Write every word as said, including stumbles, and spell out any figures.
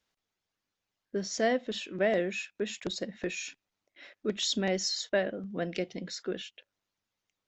The selfish Welsh wish to say fish, which smells swell when getting squished.